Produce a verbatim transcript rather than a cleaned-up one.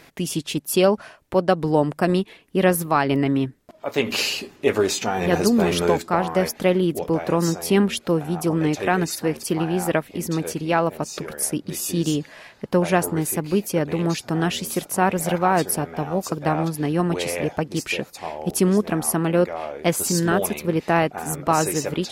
тысячи тел под обломками и развалинами. Я думаю, что каждый австралиец был тронут тем, что видел на экранах своих телевизоров из материалов о Турции и Сирии. Это ужасное событие. Я думаю, что наши сердца разрываются от того, когда мы узнаем о числе погибших. Этим утром самолет эс семнадцать вылетает с базы в Ричмонде.